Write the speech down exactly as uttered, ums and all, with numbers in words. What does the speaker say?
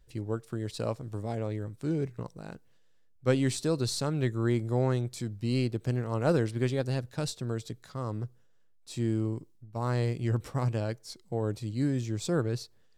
if you worked for yourself and provide all your own food and all that. But you're still to some degree going to be dependent on others because you have to have customers to come to buy your product or to use your service.